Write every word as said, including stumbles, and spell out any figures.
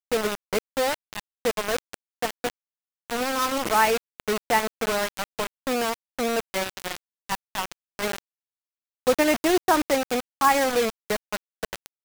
on the right, the sanctuary of Fortuna Primavera. We're going to do something entirely different.